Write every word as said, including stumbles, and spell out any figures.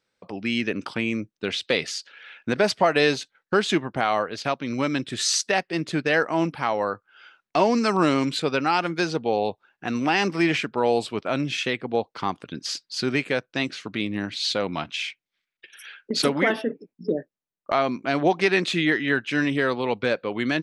lead and clean their space. And the best part is her superpower is helping women to step into their own power, own the room so they're not invisible, and land leadership roles with unshakable confidence. Sulika, thanks for being here so much. It's so a pleasure to be here. Um, and we'll get into your, your journey here a little bit, but we mentioned